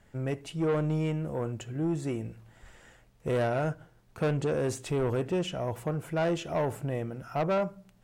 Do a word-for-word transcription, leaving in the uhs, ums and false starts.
Methionin und Lysin. Er könnte es theoretisch auch von Fleisch aufnehmen, aber